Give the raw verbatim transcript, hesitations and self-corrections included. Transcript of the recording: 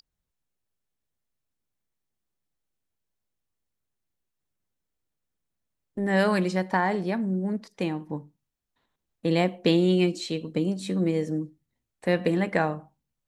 Não, ele já tá ali há muito tempo. Ele é bem antigo, bem antigo mesmo. Então é bem legal.